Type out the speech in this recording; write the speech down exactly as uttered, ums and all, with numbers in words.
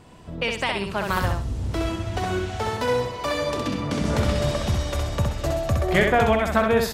Estar informado. ¿Qué tal? Buenas tardes.